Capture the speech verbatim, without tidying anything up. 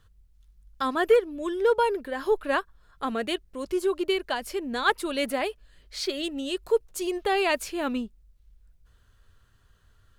আমাদের মূল্যবান গ্রাহকরা আমাদের প্রতিযোগীদের কাছে না চলে যায় সেই নিয়ে খুব চিন্তায় আছি আমি।